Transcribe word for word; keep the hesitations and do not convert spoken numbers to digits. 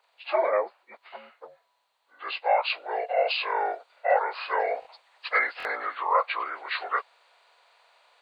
Hello. This box will also autofill anything in your directory, which will get